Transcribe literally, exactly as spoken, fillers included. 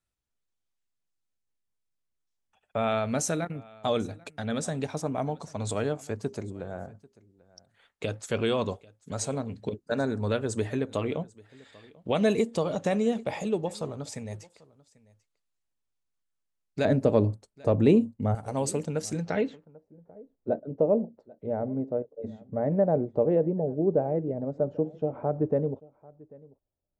فمثلا هقول لك انا مثلا جه حصل معايا موقف وانا صغير في حته ال- كانت في الرياضه مثلا، كنت انا المدرس بيحل بطريقه وانا لقيت طريقه تانية بحل وبوصل لنفس الناتج. لا انت غلط. طب ليه؟ ما انا وصلت لنفس اللي انت عايزه. لا انت غلط يا عمي. طيب ماشي، مع ان انا الطريقه دي موجوده عادي، يعني مثلا شفت شرح حد تاني مختلف.